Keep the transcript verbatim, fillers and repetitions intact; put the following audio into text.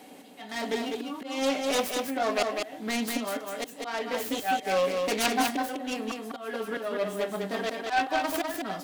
canal de YouTube de este blogger, Menshort, el cual decía que tenían más suscriptores todos los bloggers de Monterrey. ¿Conoces?